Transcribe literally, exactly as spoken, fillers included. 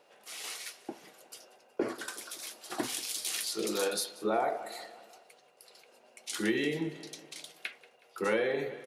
So there's black, green, grey,